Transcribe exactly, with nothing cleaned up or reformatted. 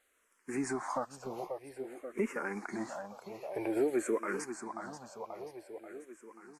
Wieso fragst du mich eigentlich? Wenn du sowieso alles, wieso alles, wieso alles, wieso alles, wieso alles.